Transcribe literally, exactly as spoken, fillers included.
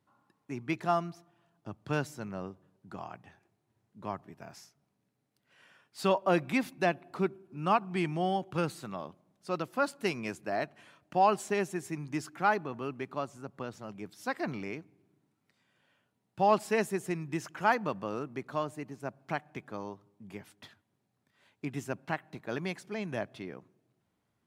He becomes a personal God, God with us. So a gift that could not be more personal. So the first thing is that Paul says it's indescribable because it's a personal gift. Secondly, Paul says it's indescribable because it is a practical gift. It is a practical. Let me explain that to you.